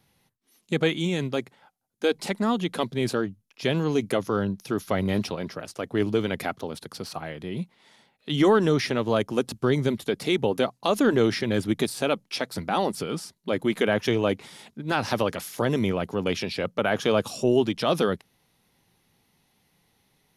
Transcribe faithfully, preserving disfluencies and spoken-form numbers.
Yeah, but Ian, like the technology companies are generally governed through financial interest. Like we live in a capitalistic society. Your notion of like, let's bring them to the table. The other notion is we could set up checks and balances. Like we could actually like not have like a frenemy like relationship, but actually like hold each other